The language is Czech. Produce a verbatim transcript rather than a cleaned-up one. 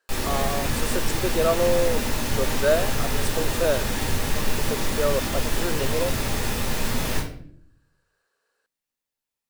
A co se dříve dělalo dobře a dneska už se to dělalo špatně, co se změnilo?